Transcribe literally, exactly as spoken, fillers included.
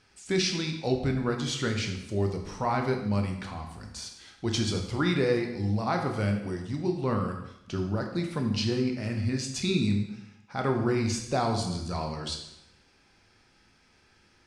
officially opened registration for the Private Money Conference, which is a three-day live event where you will learn directly from Jay and his team how to raise thousands of dollars